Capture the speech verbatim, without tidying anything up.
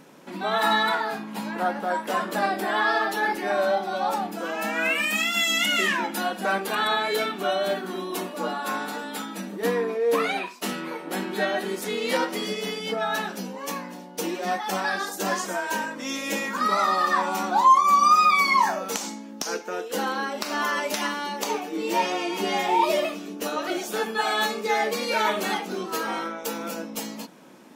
Ratakan tanah bergelombang, hidupnya tanah yang berubah. Yes, menjadi siap tiba di atas dasar iman. Katakan yeah, yeah, yeah, boleh senang jadi anak Tuhan.